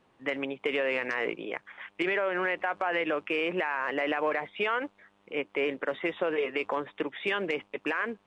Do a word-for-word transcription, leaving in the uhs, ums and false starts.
del Ministerio de Ganadería. Primero en una etapa de lo que es la, la elaboración, este, el proceso de, de construcción de este plan,